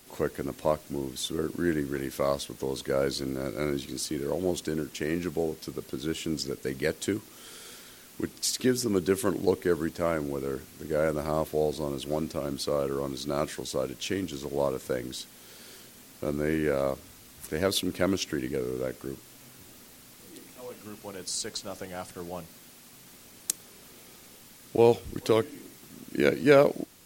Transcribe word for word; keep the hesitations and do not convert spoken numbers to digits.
quick and the puck moves really, really fast with those guys. And, uh, and as you can see, they're almost interchangeable to the positions that they get to, which gives them a different look every time, whether the guy in the half wall's on his one-time side or on his natural side. It changes a lot of things. And they uh, they have some chemistry together, that group. How a group when it's six nothing after one? Well, we talked, yeah, yeah.